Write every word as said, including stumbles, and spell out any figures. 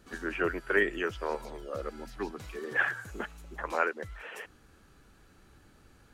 i due giorni tre io sono ero molto blu perché la madre